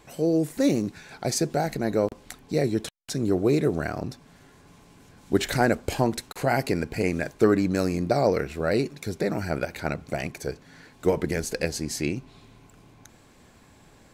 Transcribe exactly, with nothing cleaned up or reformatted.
whole thing, I sit back and I go, yeah, you're tossing your weight around, which kind of punked Kraken to paying that thirty million dollars, right? Because they don't have that kind of bank to go up against the S E C.